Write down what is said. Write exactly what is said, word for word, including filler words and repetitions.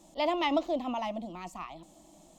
แล้วทำไมเมื่อคืนทำอะไรมันถึงมาสายครับ